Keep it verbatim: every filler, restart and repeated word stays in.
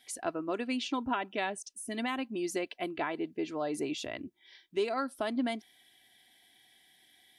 of a motivational podcast, cinematic music, and guided visualization. They are fundamental